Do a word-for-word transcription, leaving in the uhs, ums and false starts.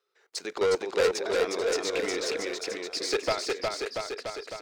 to the global data analytics community. Sit back, sit back, sit back, sit back, sit back.